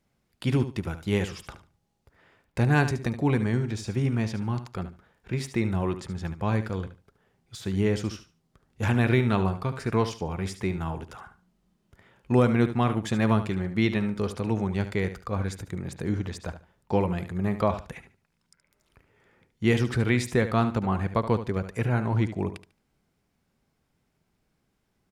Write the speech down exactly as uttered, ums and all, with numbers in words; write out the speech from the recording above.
Kiduttivat Jeesusta. Tänään sitten kuulimme yhdessä viimeisen matkan ristiinnaulitsemisen paikalle, jossa Jeesus ja hänen rinnallaan kaksi rosvoa ristiinnaulitaan. Luemme nyt Markuksen evankeliumin viidennentoista luvun jakeet kaksikymmentäyksi kolmekymmentäkaksi. Jeesuksen ristiä kantamaan he pakottivat erään ohikulkijan.